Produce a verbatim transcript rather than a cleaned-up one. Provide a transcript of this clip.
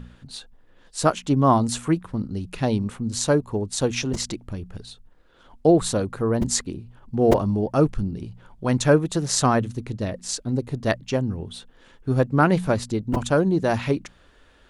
Such demands frequently came from the so-called socialistic papers. Also, Kerensky, more and more openly, went over to the side of the cadets and the cadet generals, who had manifested not only their hatred